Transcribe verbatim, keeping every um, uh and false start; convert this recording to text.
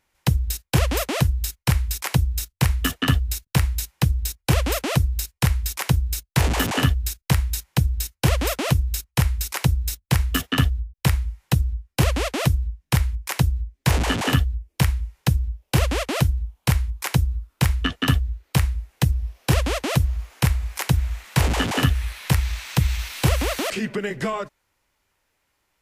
Keeping it God.